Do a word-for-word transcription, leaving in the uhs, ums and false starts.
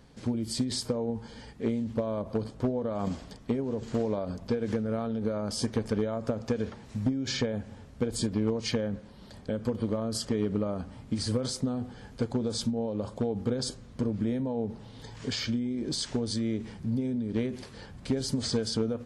policistov in pa podpora Europola ter generalnega sekretarijata ter bivše predsedujoče Portugalske je bila izvrstna, tako da smo lahko brez problemov šli skozi dnevni red, kjer smo se seveda